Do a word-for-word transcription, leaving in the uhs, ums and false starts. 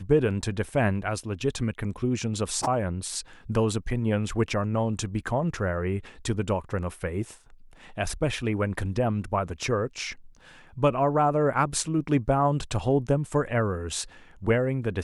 forbidden to defend as legitimate conclusions of science those opinions which are known to be contrary to the doctrine of faith, especially when condemned by the Church, but are rather absolutely bound to hold them for errors, wearing the